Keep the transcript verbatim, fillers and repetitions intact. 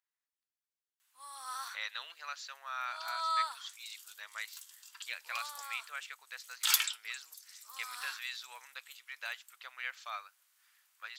É, não em relação a, a aspectos físicos, né? Mas que, que elas comentam, eu acho que acontece nas empresas mesmo, que é muitas vezes o homem não dá credibilidade porque a mulher fala. Mas